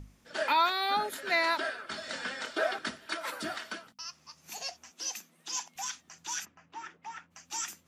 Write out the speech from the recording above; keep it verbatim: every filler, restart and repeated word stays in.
Oh, snap.